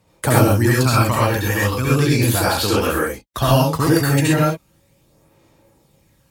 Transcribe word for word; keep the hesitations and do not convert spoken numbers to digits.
Come real-time product availability and fast delivery. Call, click, or interrupt.